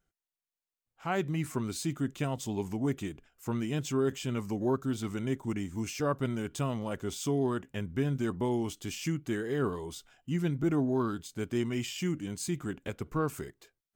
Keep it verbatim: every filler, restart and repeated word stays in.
Hide me from the secret counsel of the wicked, from the insurrection of the workers of iniquity, who sharpen their tongue like a sword and bend their bows to shoot their arrows, even bitter words that they may shoot in secret at the perfect.